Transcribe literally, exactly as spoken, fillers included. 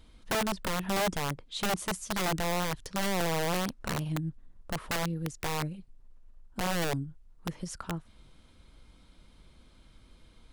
Phil brought home dead. She insisted Annabelle have to lie all night by him before he was buried, alone with his coffin.